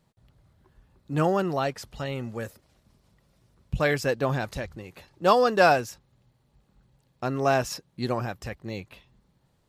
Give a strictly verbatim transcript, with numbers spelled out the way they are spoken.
No one likes playing with players that don't have technique. No one does. Unless you don't have technique.